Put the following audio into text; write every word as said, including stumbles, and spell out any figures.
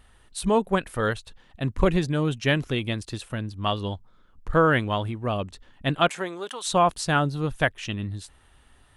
Smoke went first and put his nose gently against his friend's muzzle, purring while he rubbed and uttering little soft sounds of affection in his